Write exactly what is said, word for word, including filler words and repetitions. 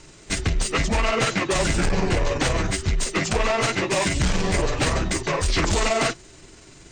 That's what I like about you, I like. That's what I like about you, I like about you. That's what I like.